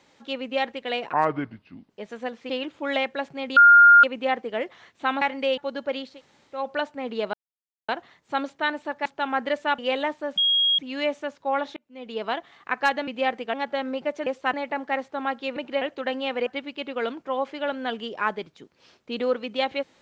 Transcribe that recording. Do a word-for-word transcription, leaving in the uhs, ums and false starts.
വിദ്യാർത്ഥികളെ ആദരിച്ചു. S S L സിയിൽ ഫുൾ എ പ്ലസ് നേടിയ വിദ്യാർത്ഥികൾ സമകാലിന്റെ പൊതുപരീക്ഷ ടോപ്പ് പ്ലസ് നേടിയവർ, സംസ്ഥാന സർക്കാർ മദ്രസ L S S U S S scholarship നേടിയവർ, അക്കാദമി വിദ്യാർത്ഥികൾ, മികച്ച നേട്ടം കരസ്ഥമാക്കിയ വിഗ്രഹങ്ങൾ തുടങ്ങിയവരെ സർട്ടിഫിക്കറ്റുകളും ട്രോഫികളും നൽകി ആദരിച്ചു. തിരൂർ വിദ്യാഭ്യാസ